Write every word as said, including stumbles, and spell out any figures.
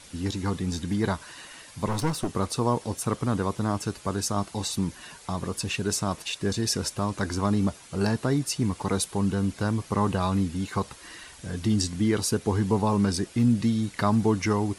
Jiřího Dinsdbíra. V rozhlasu pracoval od srpna devatenáct set padesát osm a v roce šedesát čtyři se stal takzvaným létajícím korespondentem pro Dálný východ. Dinsdbír se pohyboval mezi Indií, Kambodžou,